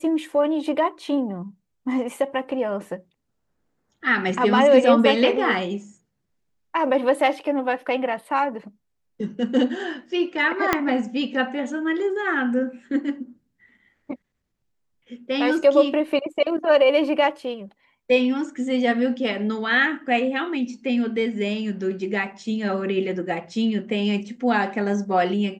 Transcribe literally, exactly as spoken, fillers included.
uns fones de gatinho, mas isso é pra criança. Ah, mas A tem uns que maioria são são bem aqueles. legais. Ah, mas você acha que não vai ficar engraçado? Fica, vai, mas fica personalizado. Tem Acho uns que eu vou que preferir sem as orelhas de gatinho. tem uns que você já viu que é no arco, aí realmente tem o desenho do de gatinho, a orelha do gatinho, tem é, tipo aquelas bolinhas